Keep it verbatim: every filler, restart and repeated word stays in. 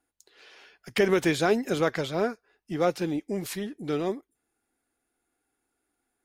Aquell mateix any es va casar i va tenir un fill de nom